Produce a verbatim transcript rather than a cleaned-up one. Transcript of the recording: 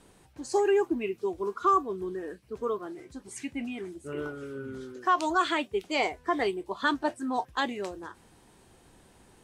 それよく見ると、このカーボンのね、ところがね、ちょっと透けて見えるんですけど、カーボンが入ってて、かなりね、こう反発もあるような